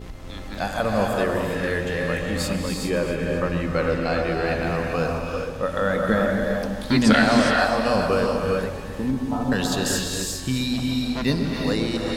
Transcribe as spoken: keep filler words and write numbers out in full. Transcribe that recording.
I, I don't know if they were even there, Jay. Like, you seem like you have it in front of you better than I do right now, but, or, or I grab Keenan Allen, I don't know, but, but Connors just, he, he didn't play